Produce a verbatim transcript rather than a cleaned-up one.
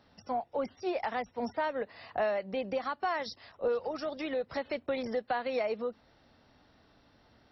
sont aussi responsables euh, des dérapages. Euh, aujourd'hui, le préfet de police de Paris a évoqué